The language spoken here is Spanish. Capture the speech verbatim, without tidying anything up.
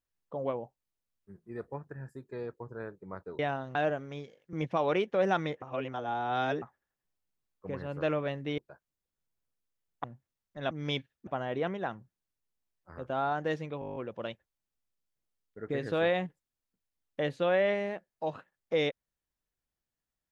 con huevo. Y de postres, así que postres es el que más te gusta. Bien, a ver, mi, mi favorito es la mi- Holy Malal, ¿Cómo que es son eso? de los vendí en la, mi panadería Milán, que Ajá. está antes de cinco de julio, por ahí. ¿Pero qué Que es eso eso? es, eso es hoj- eh,